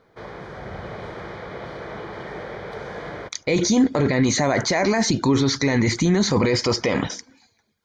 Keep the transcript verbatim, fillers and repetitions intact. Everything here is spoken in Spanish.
Eichen organizaba charlas y cursos clandestinos sobre estos temas.